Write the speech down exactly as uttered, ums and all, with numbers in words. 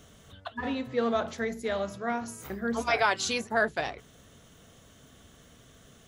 How do you feel about Tracee Ellis Ross and her Oh stuff? My God, she's perfect.